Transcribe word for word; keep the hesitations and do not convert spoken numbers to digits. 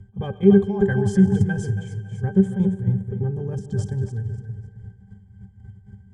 About eight o'clock I received a message, rather faintly, but nonetheless distinctly.